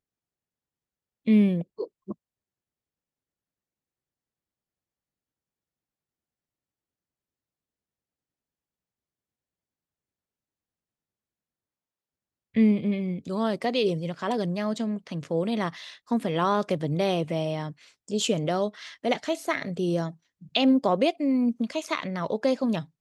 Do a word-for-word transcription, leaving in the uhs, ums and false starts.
Ừm. Ừm, ừm, ừm, đúng rồi, các địa điểm thì nó khá là gần nhau trong thành phố nên là không phải lo cái vấn đề về, à, di chuyển đâu. Với lại khách sạn thì, ờ, em có biết, ưm, khách sạn nào ô kê không nhỉ?